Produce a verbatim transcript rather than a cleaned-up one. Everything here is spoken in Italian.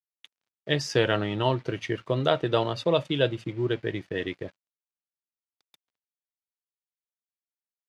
Esse erano inoltre circondate da una sola fila di figure periferiche.